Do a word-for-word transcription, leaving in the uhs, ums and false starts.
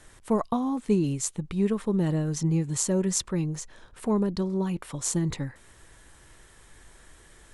For all these, the beautiful meadows near the Soda Springs form a delightful center.